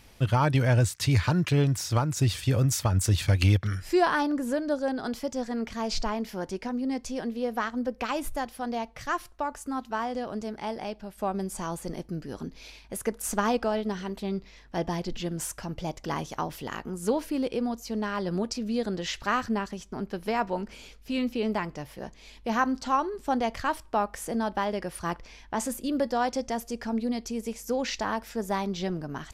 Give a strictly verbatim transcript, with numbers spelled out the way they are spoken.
Radio R S T Hanteln zwanzig vierundzwanzig vergeben. Für einen gesünderen und fitteren Kreis Steinfurt. Die Community und wir waren begeistert von der Kraftbox Nordwalde und dem L A Performance House in Ippenbüren. Es gibt zwei goldene Hanteln, weil beide Gyms komplett gleich auflagen. So viele emotionale, motivierende Sprachnachrichten und Bewerbungen. Vielen, vielen Dank dafür. Wir haben Tom von der Kraftbox in Nordwalde gefragt, was es ihm bedeutet, dass die Community sich so stark für sein Gym gemacht